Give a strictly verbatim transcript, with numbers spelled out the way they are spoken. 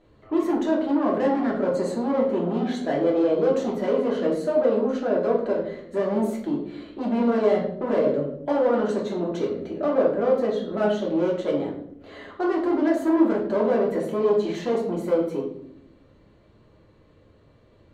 Nisam čak imao vremena procesuirati ništa, jer je liječnica izišla iz sobe i ušao je doktor Zelinski i bilo je u redu. Ovo je ono što ćemo učiniti. Ovo je proces vašeg liječenja. Onda je to bila samo vrtoglavica sljedećih šest mjeseci.